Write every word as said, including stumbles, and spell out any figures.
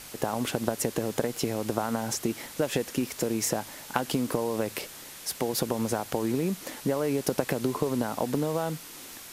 Tá omša dvadsiateho tretieho dvanásteho za všetkých, ktorí sa akýmkoľvek spôsobom zapojili. Ďalej je to taká duchovná obnova.